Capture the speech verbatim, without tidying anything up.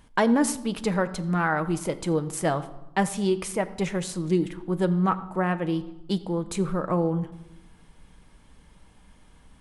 "I must speak to her tomorrow," he said to himself, as he accepted her salute with a mock gravity equal to her own.